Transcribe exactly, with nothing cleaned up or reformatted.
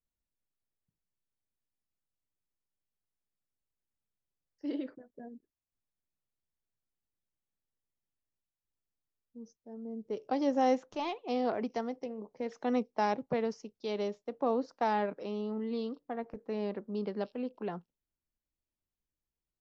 Sí, justamente. Justamente. Oye, ¿sabes qué? Eh, ahorita me tengo que desconectar, pero si quieres te puedo buscar eh, un link para que te mires la película.